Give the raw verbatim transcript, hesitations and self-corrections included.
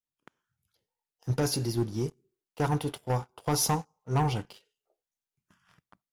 Impasse des Olliers, quarante-trois, trois cents Langeac